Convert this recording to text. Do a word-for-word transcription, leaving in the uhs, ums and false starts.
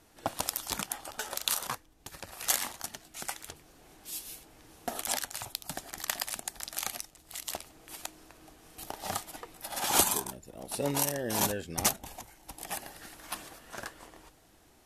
Nothing else in there, and there's not.